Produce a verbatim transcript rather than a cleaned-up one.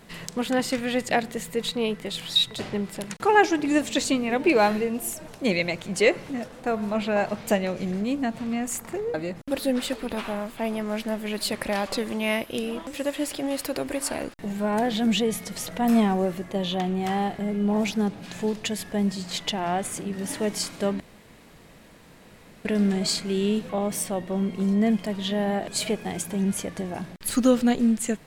Można się wyżyć artystycznie i też w szczytnym celu. Kolażu nigdy wcześniej nie robiłam, więc nie wiem jak idzie. To może ocenią inni, natomiast bawię. Bardzo mi się podoba. Fajnie można wyżyć się kreatywnie i przede wszystkim jest to dobry cel. Uważam, że jest to wspaniałe wydarzenie. Można twórczo spędzić czas i wysłać dobre myśli osobom innym, także świetna jest ta inicjatywa. Cudowna inicjatywa.